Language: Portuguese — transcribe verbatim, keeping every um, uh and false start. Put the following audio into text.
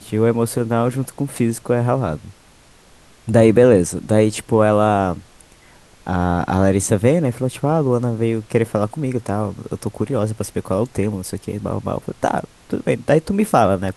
Que o emocional junto com o físico é ralado. Daí, beleza. Daí, tipo, ela. A, a Larissa veio, né? E falou, tipo, ah, a Luana veio querer falar comigo e tal. Eu tô curiosa pra saber qual é o tema, não sei o que, blá, blá, blá. Eu falei, tá, tudo bem. Daí tu me fala, né?